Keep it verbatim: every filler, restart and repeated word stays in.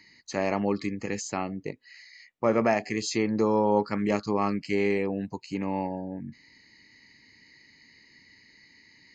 cioè era molto interessante. Poi vabbè, crescendo ho cambiato anche un pochino